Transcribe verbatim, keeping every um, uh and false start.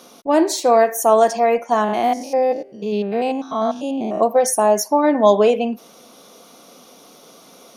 One short, solitary clown entered the ring honking an oversized horn while waving